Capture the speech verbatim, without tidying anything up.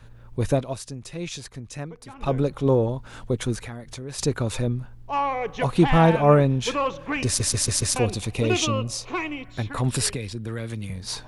with that ostentatious contempt of public law which was characteristic of him, occupied Orange, dismantled fortifications, and confiscated the revenues.